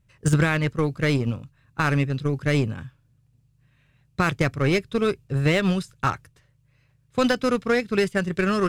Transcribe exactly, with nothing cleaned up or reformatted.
Zbrane pro Ucrainu, arme pentru Ucraina. Partea proiectului V M U S Act. Fondatorul proiectului este antreprenorul